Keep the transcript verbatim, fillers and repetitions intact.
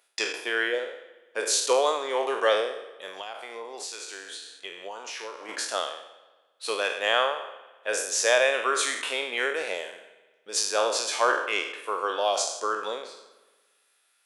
diphtheria, had stolen the older brother and laughing little sisters in one short week's time. So that now, as the sad anniversary came nearer to hand, Missus Ellis's heart ached for her lost birdlings.